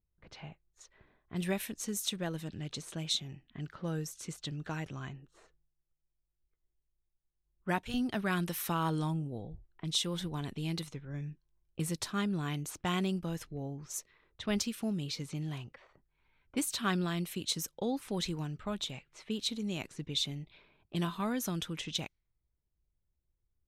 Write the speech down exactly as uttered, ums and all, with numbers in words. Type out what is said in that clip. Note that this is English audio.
architects, and references to relevant legislation and closed system guidelines. Wrapping around the far long wall and shorter one at the end of the room is a timeline spanning both walls, twenty-four metres in length. This timeline features all forty-one projects featured in the exhibition in a horizontal trajectory.